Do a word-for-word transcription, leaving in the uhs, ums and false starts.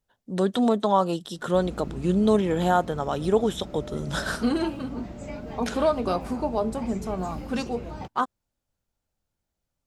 멀뚱멀뚱하게 있기 그러니까 뭐 윷놀이를 해야 되나 막 이러고 있었거든. 아, 그러니까요. 그거 완전 괜찮아. 그리고